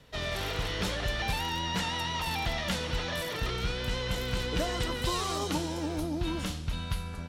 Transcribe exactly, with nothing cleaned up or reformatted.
There's a full moon